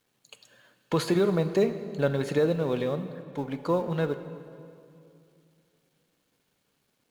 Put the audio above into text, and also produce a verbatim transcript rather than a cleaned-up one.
Posteriormente, la Universidad de Nuevo León publicó una